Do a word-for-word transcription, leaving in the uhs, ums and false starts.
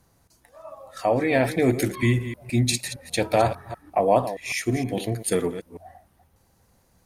Хаврын анхны өдөр би Гинжит жадаа аваад шүрэн буланг зорив.